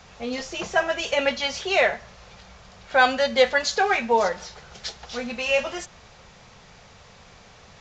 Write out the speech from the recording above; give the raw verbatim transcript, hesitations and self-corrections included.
And you see some of the images here from the different storyboards, where you'll be able to